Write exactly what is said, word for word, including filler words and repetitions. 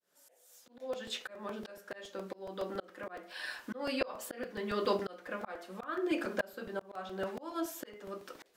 с ложечкой, можно так сказать, чтобы было удобно открывать. Но ее абсолютно неудобно открывать в ванной, когда особенно влажные волосы. Это вот